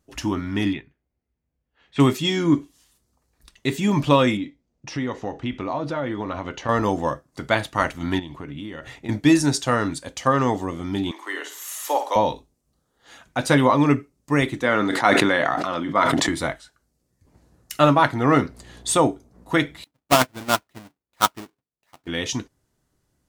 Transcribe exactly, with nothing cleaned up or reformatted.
to a million. So if you if you employ three or four people, odds are you're going to have a turnover the best part of a million quid a year. In business terms, a turnover of a million quid is fuck all. I tell you what, I'm going to break it down on the calculator and I'll be back in two secs. And I'm back in the room. So, quick back of the napkin calculation.